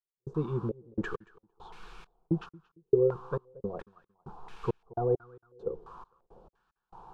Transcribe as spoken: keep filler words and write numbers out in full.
the evening rituals. Each particular light called Valley. So